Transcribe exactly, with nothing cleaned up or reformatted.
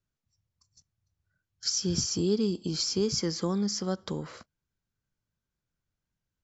все серии и все сезоны сватов